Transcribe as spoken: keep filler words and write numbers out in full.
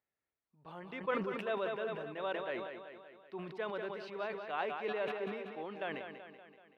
भांडी पण धुतल्याबद्दल धन्यवाद ताई. तुमच्या मदतीशिवाय काय केले असते मी कोण जाणे.